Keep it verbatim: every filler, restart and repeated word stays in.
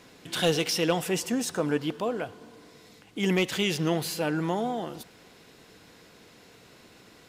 Très excellent Festus, comme le dit Paul. Il maîtrise non seulement